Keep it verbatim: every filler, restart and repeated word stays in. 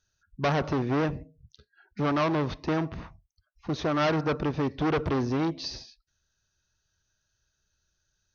Barra T V, Jornal Novo Tempo, funcionários da Prefeitura presentes.